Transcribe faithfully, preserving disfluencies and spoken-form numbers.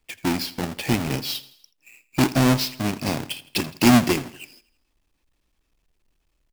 to be spontaneous. He asked me out to Ding Ding.